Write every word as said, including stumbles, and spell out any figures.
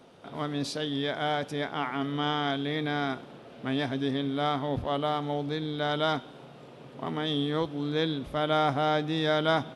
ومن سيئات أعمالنا، من يهده الله فلا مضل له ومن يضلل فلا هادي له.